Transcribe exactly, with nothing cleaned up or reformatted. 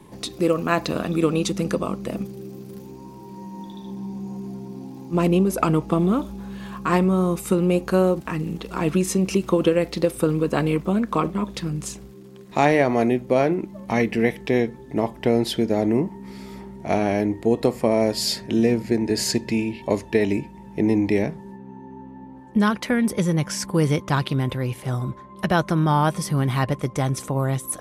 They don't matter, and we don't need to think about them. My name is Anupama. I'm a filmmaker, and I recently co-directed a film with Anirban called Nocturnes. Hi, I'm Anirban. I directed Nocturnes with Anu, and both of us live in the city of Delhi in India. Nocturnes is an exquisite documentary film about the moths who inhabit the dense forests